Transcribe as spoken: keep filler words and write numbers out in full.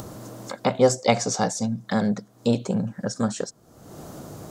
just exercising and eating as much as